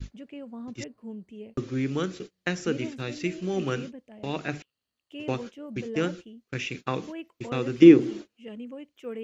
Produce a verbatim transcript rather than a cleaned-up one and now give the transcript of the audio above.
जो कि वहाँ पर घूमती है। Agreements as a फिर अंकल decisive ने ये moment बताया or effort कि वो was जो बला written, थी crashing out वो एक without a औरत ही deal. थी, यानी वो एक चुड़ैल